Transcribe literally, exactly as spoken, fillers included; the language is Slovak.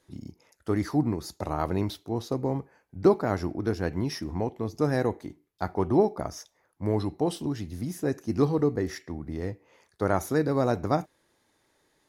Tí, ktorí chudnú správnym spôsobom, dokážu udržať nižšiu hmotnosť dlhé roky. Ako dôkaz môžu poslúžiť výsledky dlhodobej štúdie, ktorá sledovala dva